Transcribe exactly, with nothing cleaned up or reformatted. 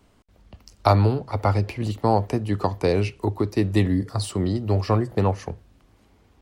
Hamon apparaît publiquement en tête du cortège, aux côtés d'élus insoumis dont Jean-Luc Mélenchon.